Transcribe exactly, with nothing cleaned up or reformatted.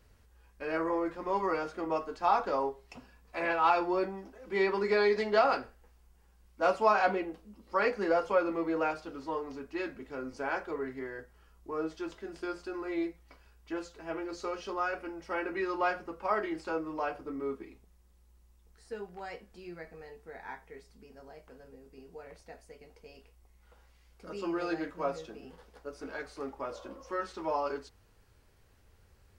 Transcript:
And everyone would come over and ask him about the taco, and I wouldn't be able to get anything done. That's why, I mean, frankly, that's why the movie lasted as long as it did, because Zach over here was just consistently just having a social life and trying to be the life of the party instead of the life of the movie. So what do you recommend for actors to be the life of the movie? What are steps they can take to That's be a really good question. That's an excellent question. First of all, it's